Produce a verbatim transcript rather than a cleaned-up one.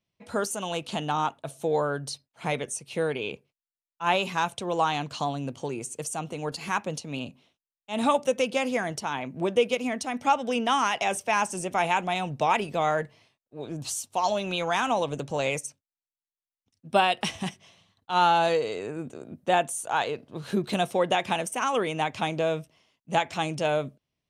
personally cannot afford private security. I have to rely on calling the police if something were to happen to me and hope that they get here in time. Would they get here in time? Probably not as fast as if I had my own bodyguard following me around all over the place. But uh, that's I, who can afford that kind of salary and that kind of that kind of